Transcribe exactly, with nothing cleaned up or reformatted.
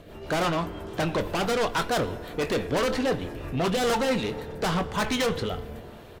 कारण तांको पादर आकार एते बड़ थिला जे मजा लगाइले ताहा फाटी जाउथला।